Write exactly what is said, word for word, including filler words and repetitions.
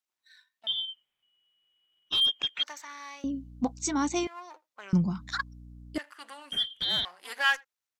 쿠다사이 먹지 마세요. 막 이러는 거야. 야, 그거 너무 귀엽다. 얘가